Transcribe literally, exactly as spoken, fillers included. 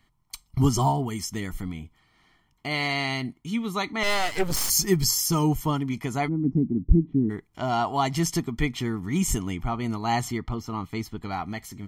was always there for me. And he was like, man, it was it was so funny because I remember taking a picture. Uh, well, I just took a picture recently, probably in the last year, posted on Facebook about Mexican